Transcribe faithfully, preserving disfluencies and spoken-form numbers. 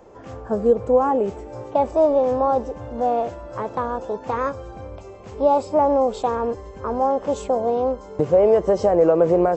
הווירטואלית. כיף לי ללמוד באתר הכיתה. יש לנו שם המון קישורים. לפעמים יוצא שאני לא מבין מה